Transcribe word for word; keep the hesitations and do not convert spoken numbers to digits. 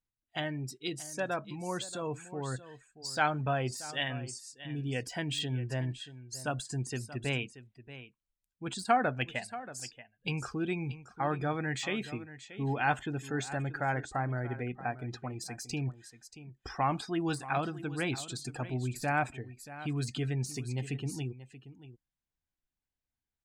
And it's and set up it's more set so up for, more so for sound bites sound and and media attention media than attention substantive, than debate, substantive debate, which is hard of the candidates, including, including our Governor Chafee, Governor Chafee, who after the first after Democratic, the first primary, Democratic debate primary back in twenty sixteen, back in twenty sixteen promptly was promptly out of the race just a couple weeks after. He was given significantly